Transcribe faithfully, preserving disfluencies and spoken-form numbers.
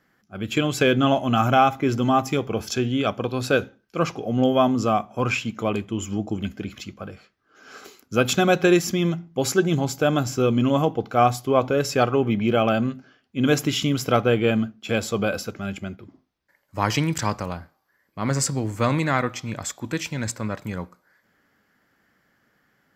A většinou se jednalo o nahrávky z domácího prostředí a proto se trošku omlouvám za horší kvalitu zvuku v některých případech. Začneme tedy s mým posledním hostem z minulého podcastu a to je s Jardou Vybíralem, investičním strategem ČSOB Asset Managementu. Vážení přátelé, máme za sebou velmi náročný a skutečně nestandardní rok.